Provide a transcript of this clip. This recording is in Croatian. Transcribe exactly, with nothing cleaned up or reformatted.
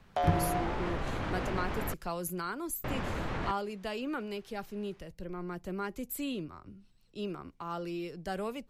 u matematici kao znanosti, ali da imam neki afinitet prema matematici imam. Imam, ali darovit